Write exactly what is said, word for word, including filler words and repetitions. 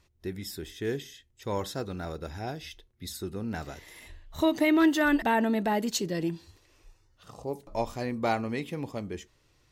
دویست و شش چهارصد و نود و هشت بیست و دو نود. خب پیمان جان، برنامه بعدی چی داریم؟ خب آخرین برنامه‌ای که می‌خوایم بهش